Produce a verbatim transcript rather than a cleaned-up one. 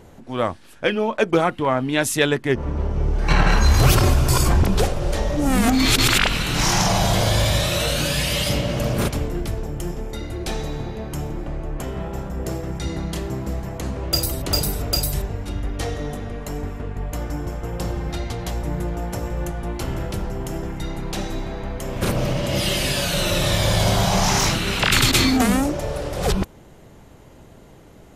kura eno egbe hato ami asieleke